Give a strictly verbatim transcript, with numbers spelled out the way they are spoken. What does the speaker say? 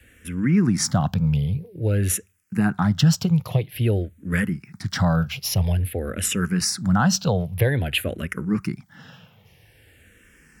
really stopping me was that I just didn't quite feel ready to charge someone for a service when I still very much felt like a rookie.